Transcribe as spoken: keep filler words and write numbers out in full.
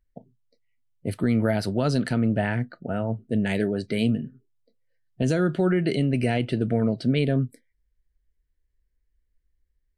If Greengrass wasn't coming back, well, then neither was Damon. As I reported in the Guide to the Born Ultimatum,